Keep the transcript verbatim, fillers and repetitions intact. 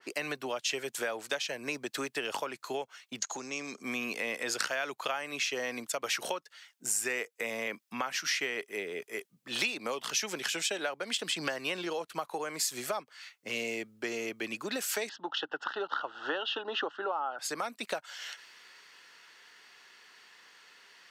אין מדורת שבט, והעובדה שאני בטוויטר יכול לקרוא עדכונים מאיזה חייל אוקראיני שנמצא בשוחות, זה משהו שלי מאוד חשוב, ואני חושב שלהרבה משתמשים מעניין לראות מה קורה מסביבם. בניגוד לפייסבוק, שאתה צריך להיות חבר של מישהו, אפילו הסמנטיקה,